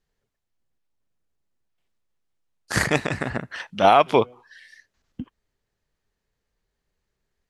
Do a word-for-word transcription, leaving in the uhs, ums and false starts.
Dá, pô.